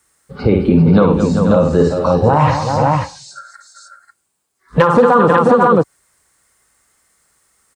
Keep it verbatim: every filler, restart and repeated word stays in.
taking notes of this class. Now, since I'm, since I'm